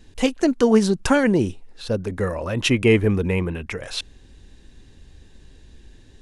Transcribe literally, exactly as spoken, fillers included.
"Take them to his attorney," said the girl, and she gave him the name and address.